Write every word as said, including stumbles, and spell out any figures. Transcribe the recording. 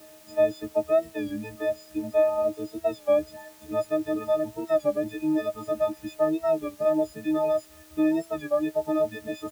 Weź spokojnie, że nie wreszcie teraz dosyć spać. Następnym razem kurczacza będzie inny reprezentant Hiszpanii, Albert Ramos i Vinolas, który niespodziewanie pokonał biedniejszą